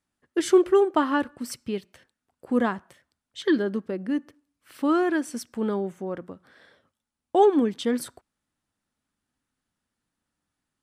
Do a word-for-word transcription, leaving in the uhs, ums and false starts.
Își umplu un pahar cu spirit curat și îl dădu pe gât, fără să spună o vorbă. Omul cel scurt